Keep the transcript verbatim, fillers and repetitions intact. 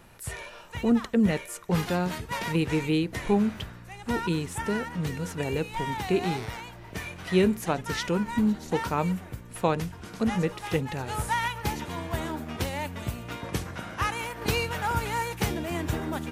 und im Netz unter w w w punkt lueste Welle punkt de. vierundzwanzig Stunden Programm von und mit Flinters.